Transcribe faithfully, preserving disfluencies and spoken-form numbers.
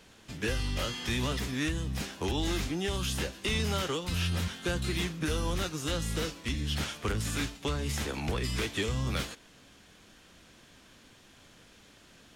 А ты в ответ улыбнешься и нарочно, как ребенок засопишь. Просыпайся, мой котенок.